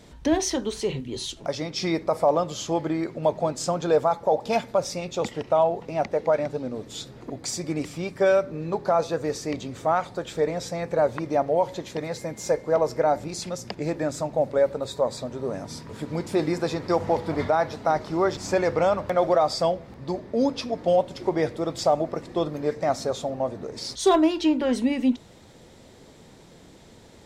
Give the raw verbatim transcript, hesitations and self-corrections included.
do serviço. A gente está falando sobre uma condição de levar qualquer paciente ao hospital em até quarenta minutos. O que significa, no caso de A V C e de infarto, a diferença entre a vida e a morte, a diferença entre sequelas gravíssimas e redenção completa na situação de doença. Eu fico muito feliz da gente ter a oportunidade de estar aqui hoje celebrando a inauguração do último ponto de cobertura do SAMU para que todo mineiro tenha acesso ao cento e noventa e dois. Somente em dois mil e vinte